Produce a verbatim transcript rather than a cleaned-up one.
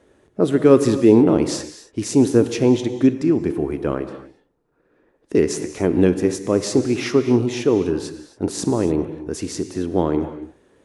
As regards his being nice, he seems to have changed a good deal before he died. This the Count noticed by simply shrugging his shoulders and smiling as he sipped his wine.